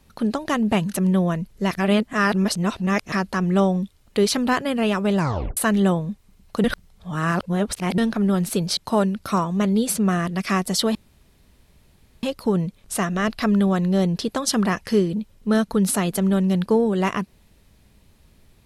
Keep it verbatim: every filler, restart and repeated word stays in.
คุณต้องการแบ่งจำนวนและเรนอาร์มัสนอกนักอาต่ำลงหรือชำระในระยะเวลาสั้นลงคุณว่าเว็บไซต์เรื่องคำนวณสินคนของ Money Smart นะคะจะช่วยให้คุณสามารถคำนวณเงินที่ต้องชำระคืนเมื่อคุณใส่จำนวนเงินกู้และอั